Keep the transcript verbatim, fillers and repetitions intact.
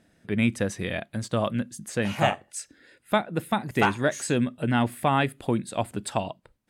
Benitez here and start saying facts. Fact, the fact facts. is Wrexham are now five points off the top